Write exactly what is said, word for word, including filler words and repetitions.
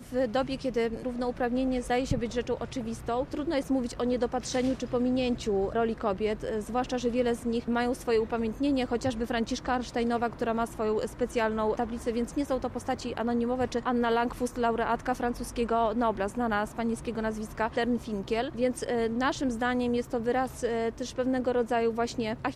W dobie, kiedy równouprawnienie zdaje się być rzeczą oczywistą, trudno jest mówić o niedopatrzeniu czy pominięciu roli kobiet, zwłaszcza, że wiele z nich mają swoje upamiętnienie, chociażby Franciszka Arnsteinowa, która ma swoją specjalną tablicę, więc nie są to postaci anonimowe, czy Anna Langfust, laureatka francuskiego Nobla, znana z panieńskiego nazwiska Tern-Finkiel, więc naszym zdaniem jest to wyraz też pewnego rodzaju właśnie